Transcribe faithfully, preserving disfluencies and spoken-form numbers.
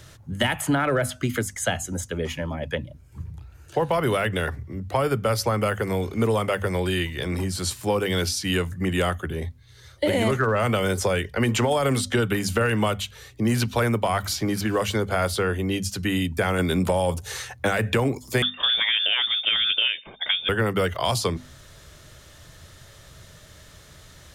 That's not a recipe for success in this division, in my opinion. Poor Bobby Wagner, probably the best linebacker in the middle linebacker in the league, and he's just floating in a sea of mediocrity. Like, you look around him, and it's like, I mean, Jamal Adams is good, but he's very much, he needs to play in the box. He needs to be rushing the passer. He needs to be down and involved. And I don't think they're going to be like, awesome.